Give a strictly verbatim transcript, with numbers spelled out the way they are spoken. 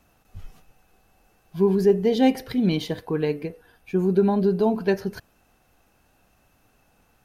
Vous vous êtes déjà exprimé, cher collègue, je vous demande donc d'être très